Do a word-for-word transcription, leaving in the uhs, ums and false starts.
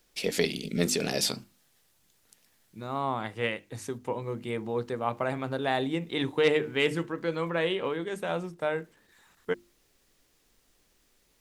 jefe y menciona eso. No, es que supongo que vos te vas para demandarle a alguien y el juez ve su propio nombre ahí, obvio que se va a asustar.